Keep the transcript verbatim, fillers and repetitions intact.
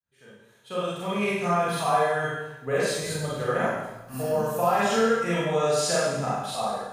So the twenty-eight times higher risk is in Moderna. For Pfizer, it was seven times higher.